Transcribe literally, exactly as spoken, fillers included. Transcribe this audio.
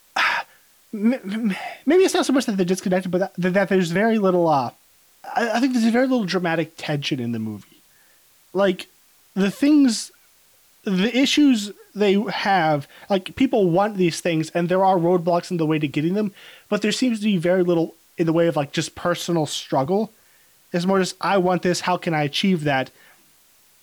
maybe it's not so much that they're disconnected, but that, that there's very little, uh, I, I think there's very little dramatic tension in the movie. Like, the things, the issues they have, like, people want these things, and there are roadblocks in the way to getting them, but there seems to be very little in the way of, like, just personal struggle. It's more just, I want this, how can I achieve that?